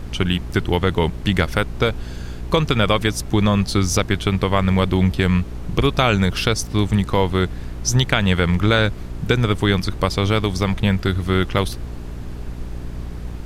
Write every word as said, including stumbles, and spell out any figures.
czyli tytułowego Pigafetta, kontenerowiec płynący z zapieczętowanym ładunkiem, brutalny chrzest równikowy, znikanie we mgle, denerwujących pasażerów zamkniętych w klaustr...